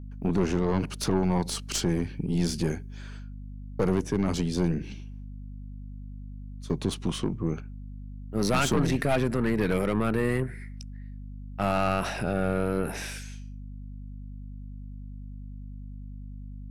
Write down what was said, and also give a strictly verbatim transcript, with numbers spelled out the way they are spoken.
Udržel celou noc při jízdě. Pervitin řízení. Co to způsobuje? No, zákon Působí. říká, že to nejde dohromady a e,